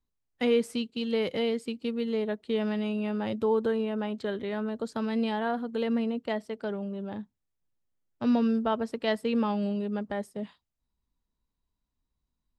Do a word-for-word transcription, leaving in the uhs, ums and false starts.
AC की ले AC की भी ले रखी है मैंने ईएमआई, दो दो ईएमआई चल रही है। मेरे को समझ नहीं आ रहा अगले महीने कैसे करूंगी मैं, और मम्मी पापा से कैसे ही मांगूंगी मैं पैसे।